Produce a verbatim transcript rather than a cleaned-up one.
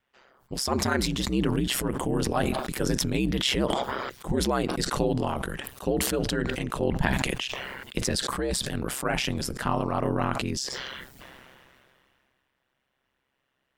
Well, sometimes you just need to reach for a Coors Light because it's made to chill. Coors Light is cold lagered, cold filtered, and cold packaged. It's as crisp and refreshing as the Colorado Rockies.